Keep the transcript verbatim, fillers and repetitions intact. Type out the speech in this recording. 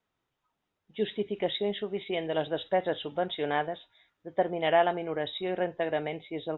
Justificació insuficient de les despeses subvencionades determinarà la minoració i reintegrament si és el cas.